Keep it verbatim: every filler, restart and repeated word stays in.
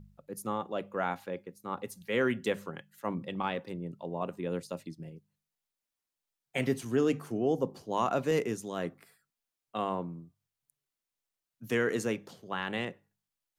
It's not like graphic. It's not, it's very different from, in my opinion, a lot of the other stuff he's made. And it's really cool. The plot of it is like, um, there is a planet